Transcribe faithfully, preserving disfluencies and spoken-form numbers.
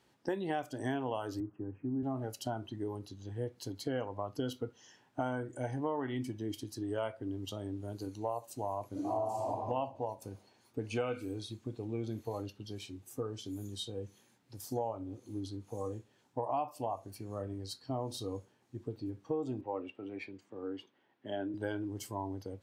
Then you have to analyze each issue. We don't have time to go into detail about this, but uh, I have already introduced you to the acronyms I invented, LOP-FLOP and LOP-FLOP for, for judges. You put the losing party's position first, and then you say the flaw in the losing party. Or OP-FLOP if you're writing as counsel. You put the opposing party's position first, and then what's wrong with that